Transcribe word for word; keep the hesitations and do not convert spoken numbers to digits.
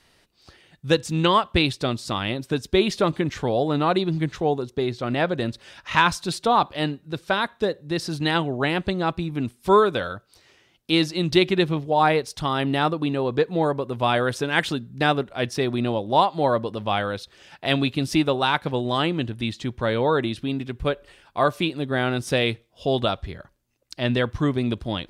that's not based on science, that's based on control, and not even control that's based on evidence, has to stop. And the fact that this is now ramping up even further is indicative of why it's time, now that we know a bit more about the virus, and actually now that I'd say we know a lot more about the virus, and we can see the lack of alignment of these two priorities, we need to put our feet in the ground and say, hold up here. And they're proving the point.